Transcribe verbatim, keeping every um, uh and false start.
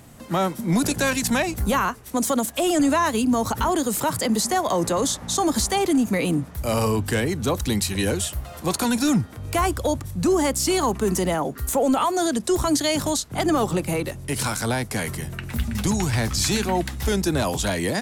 Maar moet ik daar iets mee? Ja, want vanaf één januari mogen oudere vracht- en bestelauto's sommige steden niet meer in. Oké, okay, dat klinkt serieus. Wat kan ik doen? Kijk op doe het zero punt n l voor onder andere de toegangsregels en de mogelijkheden. Ik ga gelijk kijken. doe het zero punt n l, zei je, hè?